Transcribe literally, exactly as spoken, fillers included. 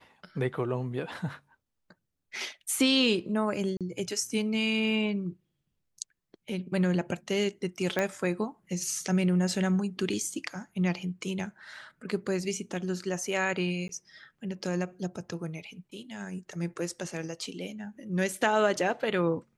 de Colombia. Sí, no, el- ellos tienen, eh, bueno, la parte de, de Tierra de Fuego es también una zona muy turística en Argentina, porque puedes visitar los glaciares, bueno, toda la, la Patagonia Argentina y también puedes pasar a la chilena. No he estado allá, pero